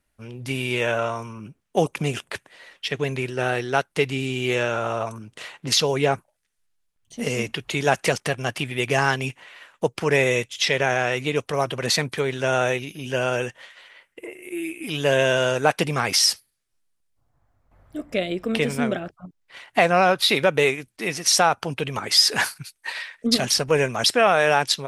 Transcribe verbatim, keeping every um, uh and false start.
di ehm, oat milk, cioè quindi il, il latte di, ehm, di soia Sì, e sì. tutti i latti alternativi vegani. Oppure c'era, ieri ho provato per esempio il, il- il latte di mais, Ok, come ti che è non è- sembrato? eh, no, sì, vabbè, eh, sa appunto di mais, c'ha il sapore del mais, però era insomma